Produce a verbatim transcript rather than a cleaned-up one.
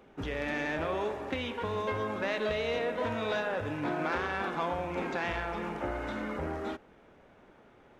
Gentle people that live and love in my hometown.